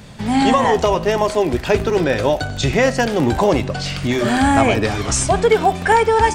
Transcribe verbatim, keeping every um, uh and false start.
ね、今の歌はテーマソングタイトル名を地平線の向こうにという名前であります。本当に北海道らし